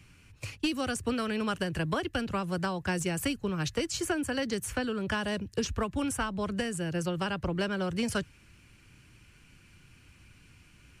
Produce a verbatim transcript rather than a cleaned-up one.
Ei vor răspunde unui număr de întrebări pentru a vă da ocazia să-i cunoașteți și să înțelegeți felul în care își propun să abordeze rezolvarea problemelor din societate.